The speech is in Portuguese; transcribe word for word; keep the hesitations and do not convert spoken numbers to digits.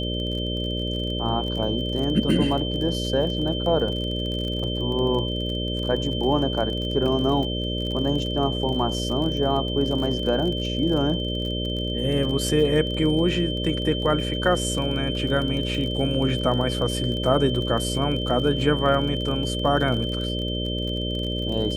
Ah, cara, entendo. Então tomara que dê certo, né, cara? Pra tu ficar de boa, né, cara? Que querendo ou não, quando a gente tem uma formação, já é uma coisa mais garantida, né? É, você é porque hoje tem que ter qualificação, né? Antigamente, como hoje tá mais facilitada a educação, cada dia vai aumentando os parâmetros. É, isso